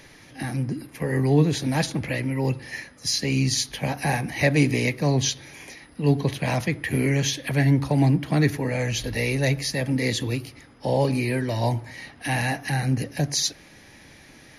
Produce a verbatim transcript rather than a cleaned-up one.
And for a road, it's a national primary road that sees tra um, heavy vehicles, local traffic, tourists, everything coming twenty-four hours a day, like seven days a week, all year long. Uh, and it's